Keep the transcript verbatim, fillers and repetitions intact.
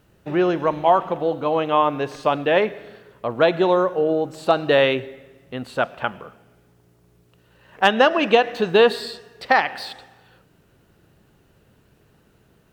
Really remarkable going on this Sunday, a regular old Sunday in September. And then we get to this text